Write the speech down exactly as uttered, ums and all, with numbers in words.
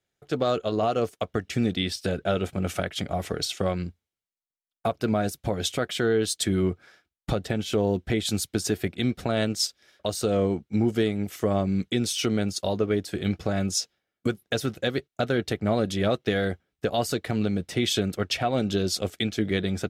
talked about a lot of opportunities that additive manufacturing offers, from optimized porous structures to potential patient-specific implants, also moving from instruments all the way to implants. With, as with every other technology out there, there also come limitations or challenges of integrating such